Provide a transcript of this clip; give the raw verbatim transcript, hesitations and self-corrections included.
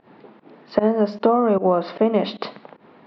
Then the story was finished.